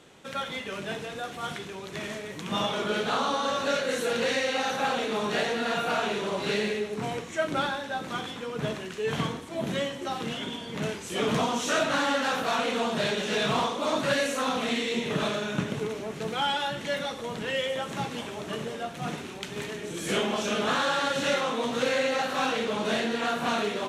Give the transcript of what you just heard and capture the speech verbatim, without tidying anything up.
Sur mon chemin, la Paris-Mondaine, j'ai rencontré sans rire. Sur mon chemin, j'ai rencontré la Paris-Mondaine, la Paris-Mondaine. Sur mon chemin, j'ai rencontré la Paris-Mondaine, la Paris-Mondaine.